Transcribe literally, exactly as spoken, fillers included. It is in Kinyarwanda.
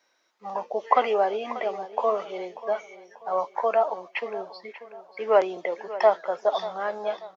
ngo kuko ribarinda mu korohereza abakora ubucuruzi ribarinda gutakaza umwanya